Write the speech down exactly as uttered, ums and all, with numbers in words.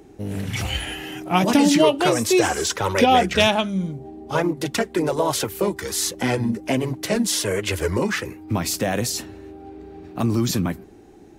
I what is your current status, Comrade Major? Damn. I'm detecting a loss of focus and an intense surge of emotion. My status? I'm losing my